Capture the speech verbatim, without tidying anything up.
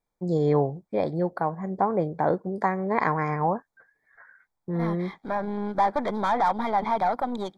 nhiều, với lại nhu cầu thanh toán điện tử cũng tăng á, ào ào á. À, Ừm. mà bà có định mở rộng hay là thay đổi công việc